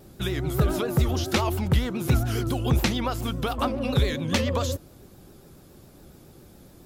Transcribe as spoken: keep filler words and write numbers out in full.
Leben. Selbst wenn sie uns Strafen geben, siehst du uns niemals mit Beamten reden. Lieber